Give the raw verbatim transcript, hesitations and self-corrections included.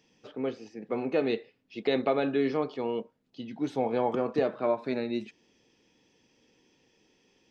parce que moi, ce n'était pas mon cas, mais j'ai quand même pas mal de gens qui, ont, qui du coup, sont réorientés après avoir fait une année d'études.